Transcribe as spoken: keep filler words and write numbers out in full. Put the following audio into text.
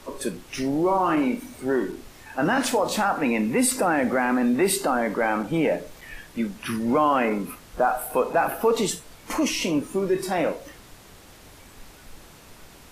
to drive through. And that's what's happening in this diagram, in this diagram here. You drive that foot. That foot is pushing through the tail.